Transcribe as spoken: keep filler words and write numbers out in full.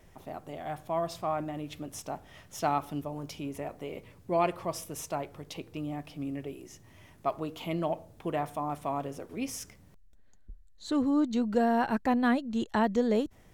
out there, our forest fire management sta- staff and volunteers out there right across the state protecting our communities. But we cannot put our firefighters at risk. Suhu juga akan naik di Adelaide